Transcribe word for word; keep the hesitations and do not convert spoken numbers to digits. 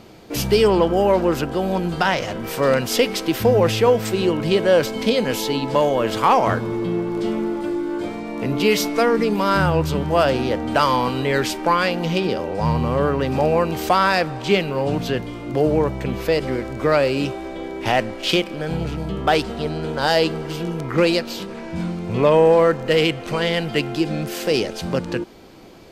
Still, the war was a-going bad, for in sixty-four, Schofield hit us Tennessee boys hard. And just thirty miles away at dawn near Spring Hill on an early morn, five generals that wore Confederate gray had chitlins and bacon and eggs and grits. Lord, they'd planned to give 'em fits, but the